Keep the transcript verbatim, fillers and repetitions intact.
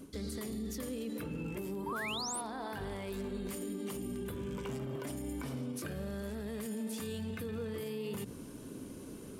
人生最不怀疑，曾经对。